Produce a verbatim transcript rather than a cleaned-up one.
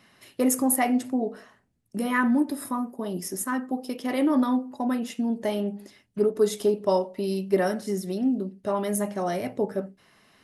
E eles conseguem, tipo, ganhar muito fã com isso, sabe? Porque, querendo ou não, como a gente não tem grupos de K-pop grandes vindo, pelo menos naquela época.